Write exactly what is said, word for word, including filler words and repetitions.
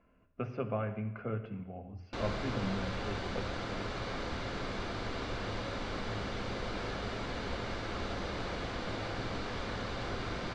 The surviving curtain walls are predominantly flexible.